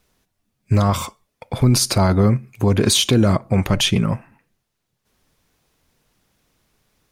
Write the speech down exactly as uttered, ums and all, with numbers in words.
Nach Hundstage wurde es stiller um Pacino.